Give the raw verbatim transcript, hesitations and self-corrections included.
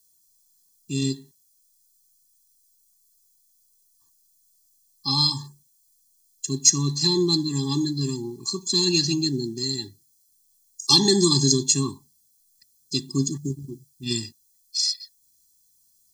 에, 아, 좋죠. 태안반도랑 안면도랑 흡사하게 생겼는데, 안면도가 더 좋죠. 예, 그, 예.